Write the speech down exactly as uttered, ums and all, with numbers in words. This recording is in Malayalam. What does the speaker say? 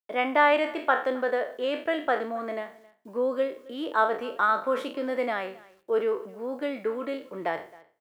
രണ്ടായിരത്തി പത്തൊൻപത് ഏപ്രിൽ പതിമൂന്നിന് ഗൂഗിൾ ഈ അവധി ആഘോഷിക്കുന്നതിനായി ഒരു ഗൂഗിൾ ഡൂഡിൽ ഉണ്ടാക്കി.